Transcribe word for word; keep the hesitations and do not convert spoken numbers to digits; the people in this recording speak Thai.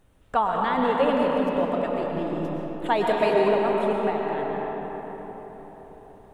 ก่อนหน้านี้ก็ยังเห็นตัวปกติดีใครจะไปรู้แล้วว่าคิดแบบนั้น